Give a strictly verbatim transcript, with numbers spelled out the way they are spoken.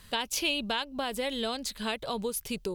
কাছেই বাগবাজার লঞ্চঘাট অবস্থিত।